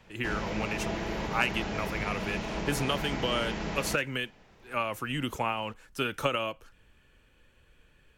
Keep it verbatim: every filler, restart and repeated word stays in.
Here on One Nation Radio, I get nothing out of it. It's nothing but a segment uh, for you to clown, to cut up.